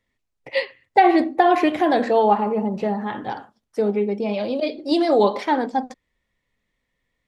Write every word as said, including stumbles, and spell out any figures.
但是当时看的时候，我还是很震撼的，就这个电影，因为因为我看了它。